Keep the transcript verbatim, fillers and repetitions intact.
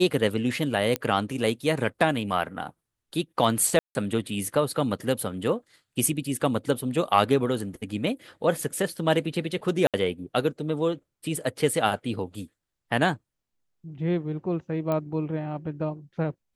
एक रेवोल्यूशन लाया, क्रांति लाई कि यार रट्टा नहीं मारना, कि कॉन्सेप्ट समझो चीज का, उसका मतलब समझो, किसी भी चीज का मतलब समझो, आगे बढ़ो जिंदगी में और सक्सेस तुम्हारे पीछे पीछे खुद ही आ जाएगी अगर तुम्हें वो चीज अच्छे से आती होगी, है ना। जी बिल्कुल सही बात बोल रहे हैं आप एकदम सर।